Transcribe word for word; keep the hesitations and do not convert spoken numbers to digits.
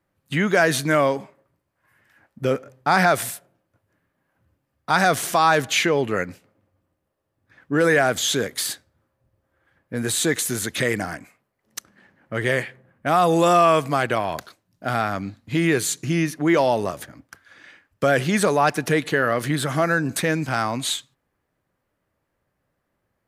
You guys know the I have I have five children. Really, I have six. And the sixth is a canine. Okay? And I love my dog. Um, he is, he's, we all love him. But he's a lot to take care of. He's one hundred ten pounds.